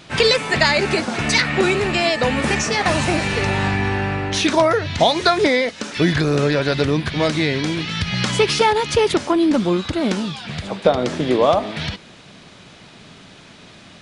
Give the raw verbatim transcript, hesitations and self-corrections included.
킬리스가 이렇게 쫙 보이는 게 너무 섹시하다고 생각해요. 치골, 엉덩이. 으이그 여자들 은큼하게. 섹시한 하체의 조건인데 뭘 그래. 적당한 크기와